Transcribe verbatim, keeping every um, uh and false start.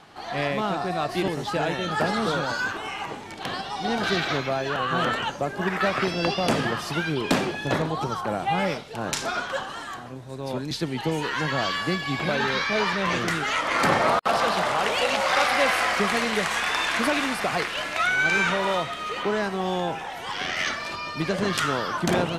えーまあ、格へのアピール、そして相手のダメージの南選手の場合は、はい、バックブリカー系のレパートリーがすごくたくさん持ってますから、はいはい、なるほど。それにしても伊藤なんか元気いっぱいで、いっぱいですね、本当に。しかし張り手一発です。手下切りです。手下切りですか。はい。なるほど。これあの三田選手の決め技